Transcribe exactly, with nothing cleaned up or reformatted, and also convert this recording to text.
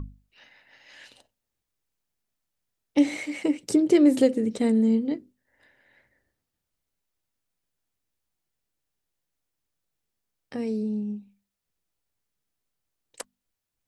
Kim temizledi dikenlerini? Ay.